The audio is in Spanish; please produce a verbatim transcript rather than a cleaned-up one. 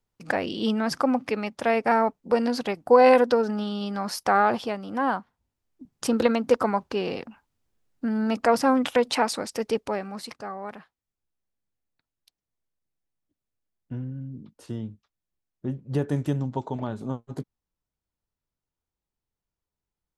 y no es como que me traiga buenos recuerdos, ni nostalgia, ni nada. Simplemente como que me causa un rechazo este tipo de música ahora. Mm, sí, eh, ya te entiendo un poco más. No, no te